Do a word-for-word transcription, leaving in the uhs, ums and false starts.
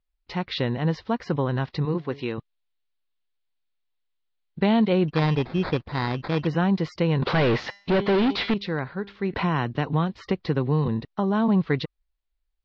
protection and is flexible enough to move with you. Band-Aid brand adhesive pads are designed to stay in place, yet they each feature a hurt-free pad that won't stick to the wound, allowing for